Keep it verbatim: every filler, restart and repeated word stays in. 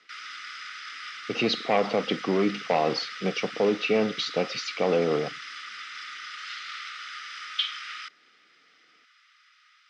It is part of the Great Falls Metropolitan Statistical Area.